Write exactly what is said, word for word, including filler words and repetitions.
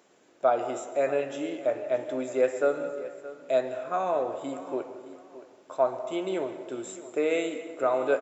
by his energy and enthusiasm, and how he could continue to stay grounded